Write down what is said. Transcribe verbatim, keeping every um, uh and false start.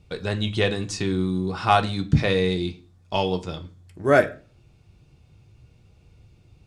But then you get into how do you pay all of them? Right.